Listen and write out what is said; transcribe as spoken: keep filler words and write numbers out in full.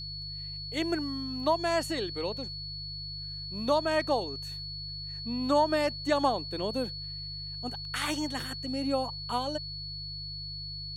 Immer noch mehr Silber, oder? Noch mehr Gold. Noch mehr Diamanten, oder? Und eigentlich hätten wir ja alle